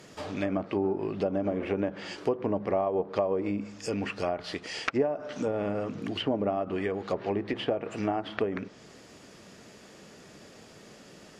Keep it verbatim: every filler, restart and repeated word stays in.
Nema tu da nemaju žene potpuno pravo kao i muškarci. Ja e, u svom radu, evo kao političar, nastojim